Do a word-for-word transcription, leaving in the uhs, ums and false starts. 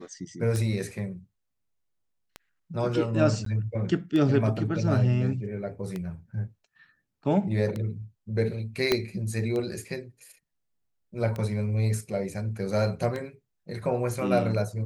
Sí, sí. Pero sí, es que no, ¿Y yo qué, no, yo os- siento qué, o que sea, qué mata el tema de, de personaje? de la cocina. Y ¿Cómo? ver, ver que, que en serio es que la cocina es muy esclavizante. O sea, también el cómo muestran la Sí. relación